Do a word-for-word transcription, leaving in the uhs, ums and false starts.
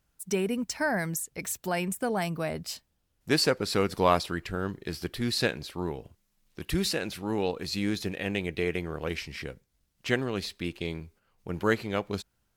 Dating Terms explains the language. This episode's glossary term is the two-sentence rule. The two-sentence rule is used in ending a dating relationship. Generally speaking, when breaking up with